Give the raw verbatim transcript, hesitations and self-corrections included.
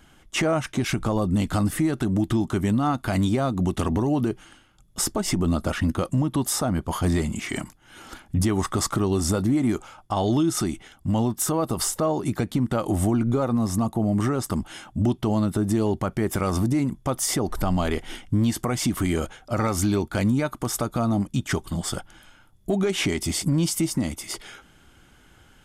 Чашки, шоколадные конфеты, бутылка вина, коньяк, бутерброды. «Спасибо, Наташенька, мы тут сами похозяйничаем». Девушка скрылась за дверью, а Лысый молодцевато встал и каким-то вульгарно знакомым жестом, будто он это делал по пять раз в день, подсел к Тамаре, не спросив ее, разлил коньяк по стаканам и чокнулся. «Угощайтесь, не стесняйтесь».